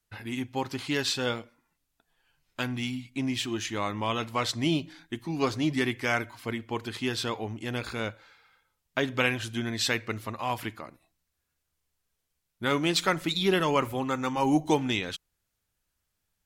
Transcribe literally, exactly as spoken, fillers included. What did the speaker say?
die Portugese in die Indiese Oseaan, maar dit was nie, die koel was nie deur die kerk vir die Portugese om enige uitbreidings te doen in die suidpunt van Afrika nie. Nou, mens kan vir ure daaroor wonder, nou maar hoekom nie is.